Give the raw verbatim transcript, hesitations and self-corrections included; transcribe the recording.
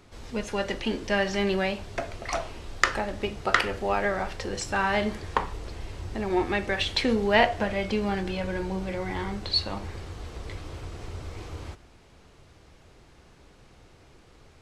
with what the pink does anyway. Got a big bucket of water off to the side. I don't want my brush too wet, but I do want to be able to move it around, so.